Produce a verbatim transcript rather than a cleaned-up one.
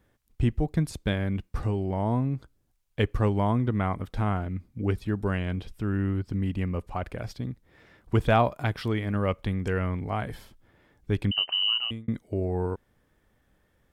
People can spend prolong a prolonged amount of time with your brand through the medium of podcasting without actually interrupting their own life. They can or